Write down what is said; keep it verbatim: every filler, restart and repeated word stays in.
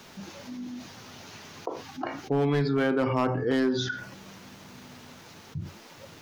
Home is where the heart is.